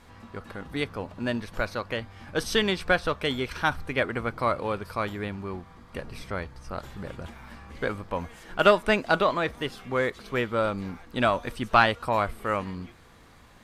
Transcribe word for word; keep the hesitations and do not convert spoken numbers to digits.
your current vehicle, and then just press OK. As soon as you press OK, you have to get rid of a car, or the car you're in will get destroyed. So that's a bit of a, a bit of a bummer. I don't think, I don't know if this works with, um, you know, if you buy a car from